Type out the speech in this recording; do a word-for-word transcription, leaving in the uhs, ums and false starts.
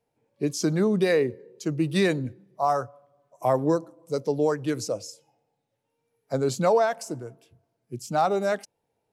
It's a new day to begin our, our work that the Lord gives us. And there's no accident. It's not an accident.